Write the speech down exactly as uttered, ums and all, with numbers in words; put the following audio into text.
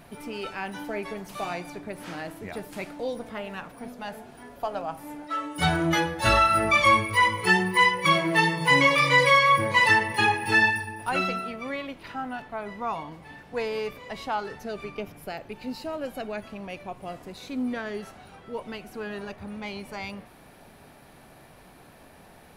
Tea and fragrance buys for Christmas. Yeah. Just take all the pain out of Christmas. Follow us. I think you really cannot go wrong with a Charlotte Tilbury gift set, because Charlotte's a working makeup artist. She knows what makes women look amazing.